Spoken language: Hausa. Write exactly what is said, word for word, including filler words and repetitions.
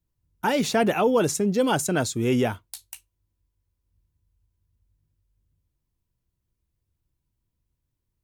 Aisha da Auwal sun jima suna soyayya.